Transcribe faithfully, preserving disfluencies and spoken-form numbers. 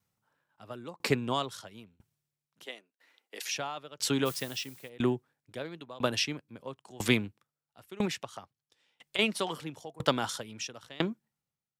אבל לא כנועל חיים. כן, אפשר ורצוי להוציא אנשים כאלו, גם אם מדובר באנשים מאוד קרובים, אפילו משפחה. אין צורך למחוק אותם מהחיים שלכם,